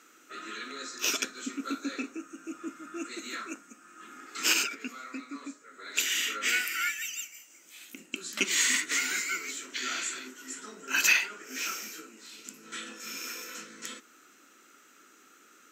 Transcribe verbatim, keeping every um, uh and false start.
e Geremia settecentocinquantasei. Vediamo. Prepara una nostra, quella che sicuramente.